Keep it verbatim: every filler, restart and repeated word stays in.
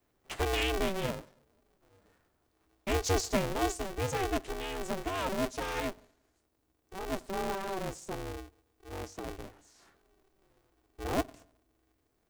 commanding you. Interesting. These, these are the commands of God, which I want to throw out as some nice ideas. Nope.